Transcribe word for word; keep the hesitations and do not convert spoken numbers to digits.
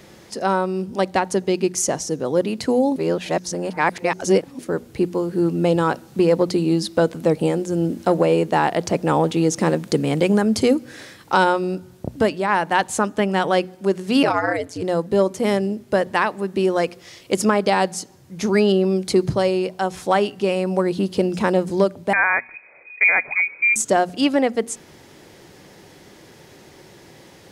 Um, like that's a big accessibility tool for people who may not be able to use both of their hands in a way that a technology is kind of demanding them to. Um, but yeah, that's something that like with V R, it's, you know, built in, but that would be like, it's my dad's dream to play a flight game where he can kind of look back stuff, even if it's